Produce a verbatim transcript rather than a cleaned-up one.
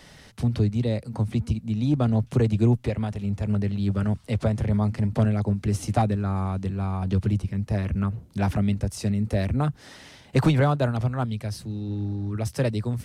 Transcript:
appunto di dire conflitti di Libano oppure di gruppi armati all'interno del Libano, e poi entreremo anche un po' nella complessità della, della geopolitica interna, della frammentazione interna, e quindi proviamo a dare una panoramica sulla storia dei conflitti